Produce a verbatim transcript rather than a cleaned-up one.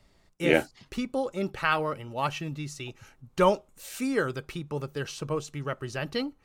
If yeah. people in power in Washington, D C don't fear the people that they're supposed to be representing,